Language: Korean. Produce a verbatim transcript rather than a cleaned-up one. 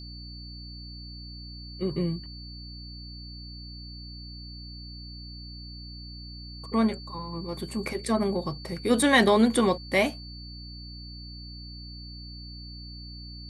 응응. 그러니까 맞아 좀 괜찮은 것 같아. 요즘에 너는 좀 어때?